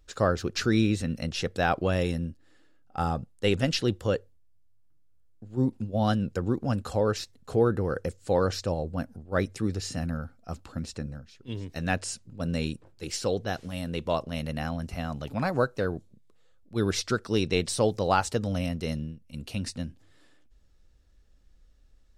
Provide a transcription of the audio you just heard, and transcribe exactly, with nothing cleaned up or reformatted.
cars with trees and, and ship that way. And uh, they eventually put Route One, the Route One cor- corridor at Forrestal went right through the center of Princeton Nurseries, mm-hmm. and that's when they, they sold that land. They bought land in Allentown. Like when I worked there, we were strictly they'd sold the last of the land in, in Kingston.